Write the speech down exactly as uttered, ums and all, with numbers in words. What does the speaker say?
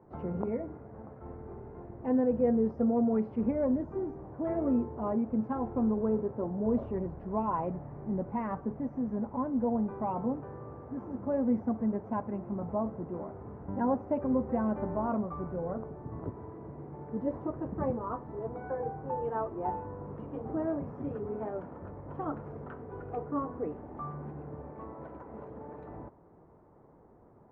here. And then again, there's some more moisture here, and this is clearly, uh, you can tell from the way that the moisture has dried in the past, that this is an ongoing problem. This is clearly something that's happening from above the door. Now let's take a look down at the bottom of the door. We just took the frame off, we haven't started cleaning it out yet. You can clearly see we have chunks of concrete.